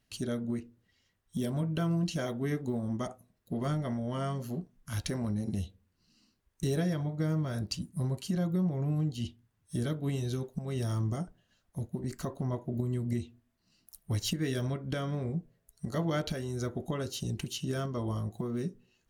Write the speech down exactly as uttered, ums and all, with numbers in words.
Kiragwe yamuddamu nti agwegomba kubanga muwanvu ate munene. Era yamugamba nti omukira gwe mulungi era guyinza okumuyamba okubikka ku makugunyu ge. Wakibe yamuddamu nga bw'atayinza kukola kintu kiyamba Wankobe